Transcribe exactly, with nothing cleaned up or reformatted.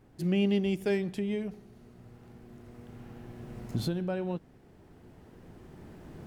mean anything to you? Does anybody want?